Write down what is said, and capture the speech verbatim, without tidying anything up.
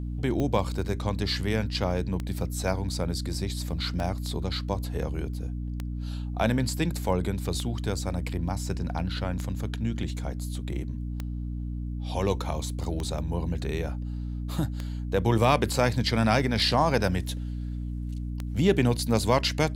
Beobachtete konnte schwer entscheiden, ob die Verzerrung seines Gesichts von Schmerz oder Spott herrührte. Einem Instinkt folgend versuchte er seiner Grimasse den Anschein von Vergnüglichkeit zu geben. »Holocaust-Prosa«, murmelte er. »Der Boulevard bezeichnet schon ein eigenes Genre damit. Wir benutzen das Wort spöttisch.